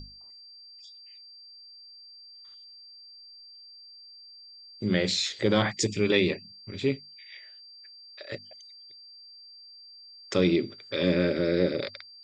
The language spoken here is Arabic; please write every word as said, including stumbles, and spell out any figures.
ماشي كده، واحد صفر ليا. ماشي. طيب آه